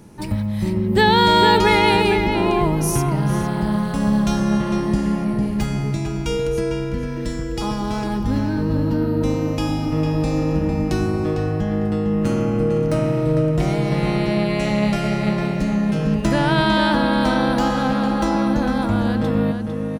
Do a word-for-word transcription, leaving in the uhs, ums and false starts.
the rainbow skies, our moon, and the